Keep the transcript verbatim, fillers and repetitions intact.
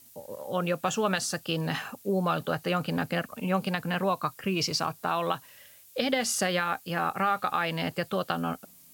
on jopa Suomessakin uumoiltu, että jonkinnäköinen, jonkinnäköinen ruokakriisi saattaa olla edessä ja, ja raaka-aineet ja tuotannon